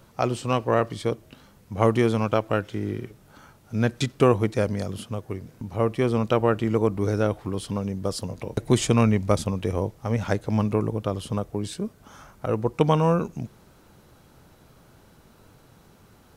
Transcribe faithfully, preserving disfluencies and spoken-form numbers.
আলোচনা কৰাৰ পিছত ভাৰতীয় জনতা পাৰ্টিৰ নেতৃত্বৰ সৈতে আমি আলোচনা কৰিম ভাৰতীয় জনতা পাৰ্টিৰ লগত দুই হাজাৰ ষোল্ল চনৰ নিৰ্বাচনত একৈশ চনৰ নিৰ্বাচনতে হওক আমি হাই কমাণ্ডৰ লগত আলোচনা কৰিছো আৰু বৰ্তমানৰ